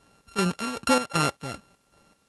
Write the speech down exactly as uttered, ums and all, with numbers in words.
in outdoor outfit.